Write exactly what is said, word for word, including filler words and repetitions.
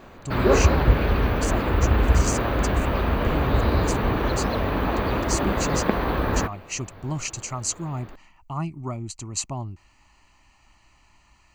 To reassure him, the Secretary of the Society for Imperial Vice Rulers had made speeches, which I should blush to transcribe, I rose to respond.